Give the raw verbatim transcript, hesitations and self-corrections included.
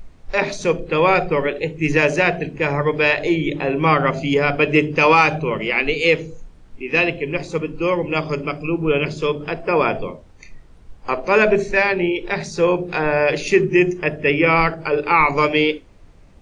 احسب تواتر الاهتزازات الكهربائية المارة فيها. بدي التواتر يعني اف، لذلك بنحسب الدور وبناخذ مقلوب ونحسب التواتر. الطلب الثاني احسب شدة التيار الأعظمي